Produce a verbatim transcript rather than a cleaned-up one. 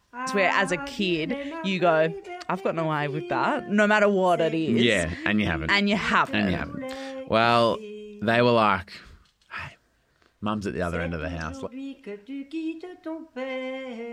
Where as a kid you go, I've got no way with that, no matter what it is. Yeah, and you haven't. And you haven't. And you haven't. Well, they were like, hey, Mum's at the other end of the house.